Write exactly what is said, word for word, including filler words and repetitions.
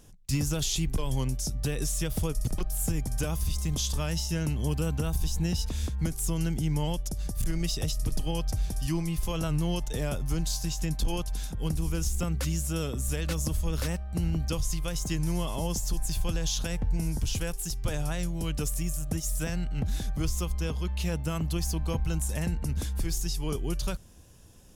Dieser Schieberhund, der ist ja voll putzig. Darf ich den streicheln oder darf ich nicht? Mit so nem Emote, fühl mich echt bedroht. Yumi voller Not, er wünscht sich den Tod. Und du willst dann diese Zelda so voll retten. Doch sie weicht dir nur aus, tut sich voll erschrecken. Beschwert sich bei Hyrule, dass diese dich senden. Wirst auf der Rückkehr dann durch so Goblins enden. Fühlst dich wohl ultra